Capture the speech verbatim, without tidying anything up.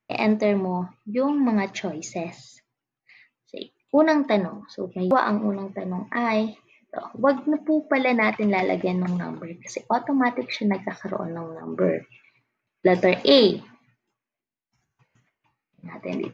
i-enter mo yung mga choices. So, unang tanong. So, may ang unang tanong ay, ito, wag na po pala natin lalagyan ng number kasi automatic siya nagkakaroon ng number. Letter A. Natin dito.